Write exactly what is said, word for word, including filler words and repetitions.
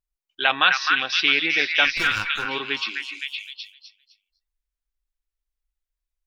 la massima serie del campionato norvegese.